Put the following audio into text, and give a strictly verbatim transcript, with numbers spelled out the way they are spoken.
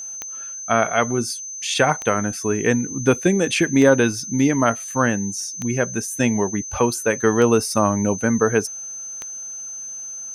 I, I was shocked, honestly. And the thing that tripped me out is me and my friends, we have this thing where we post that Gorillaz song, November Has